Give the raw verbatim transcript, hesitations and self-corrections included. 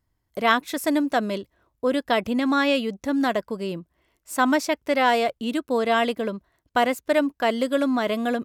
രാക്ഷസനും തമ്മിൽ ഒരു കഠിനമായ യുദ്ധം നടക്കുകയും സമശക്തരായ ഇരു പോരാളികളും പരസ്പരം കല്ലുകളും മരങ്ങളും